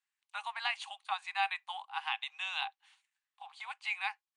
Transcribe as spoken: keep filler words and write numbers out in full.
แล้วก็ไปไล่ชกจอร์นซีน่าในโต๊ะอาหารดินเนอร์อ่ะผมคิดว่าจริงนะ